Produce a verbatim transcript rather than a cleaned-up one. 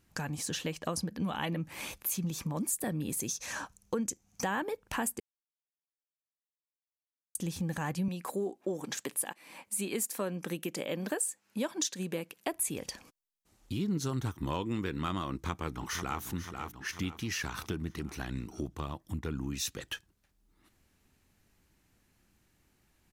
gar nicht so schlecht aus mit nur einem, ziemlich monstermäßig. Und damit passt Radiomikro Ohrenspitzer. Sie ist von Brigitte Endres, Jochen Striebeck erzählt. Jeden Sonntagmorgen, wenn Mama und Papa noch schlafen, steht die Schachtel mit dem kleinen Opa unter Louis' Bett.